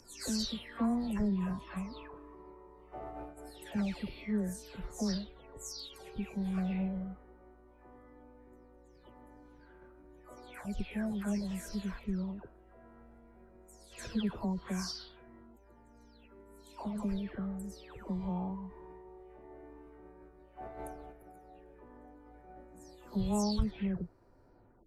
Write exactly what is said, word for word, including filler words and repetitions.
And the strong wind went out, and I could hear the voice speaking my name. I began running to the field, to the tall grass, all the way down to the wall. The wall was near the